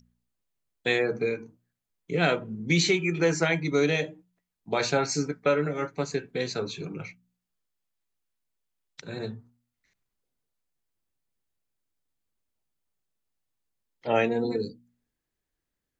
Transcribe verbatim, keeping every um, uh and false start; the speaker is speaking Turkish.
Evet, evet. Ya bir şekilde sanki böyle başarısızlıklarını örtbas etmeye çalışıyorlar. Evet, aynen öyle.